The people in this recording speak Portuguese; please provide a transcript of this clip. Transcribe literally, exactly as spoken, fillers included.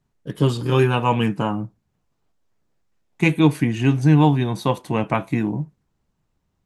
aqueles de realidade aumentada. O que é que eu fiz? Eu desenvolvi um software para aquilo